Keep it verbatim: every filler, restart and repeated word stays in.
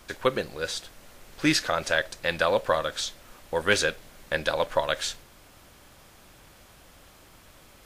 equipment list, please contact Andela Products or visit Andela Products